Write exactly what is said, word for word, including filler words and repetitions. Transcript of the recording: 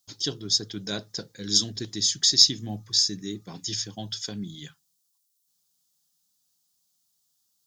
À partir de cette date, elles ont été successivement possédées par différentes familles.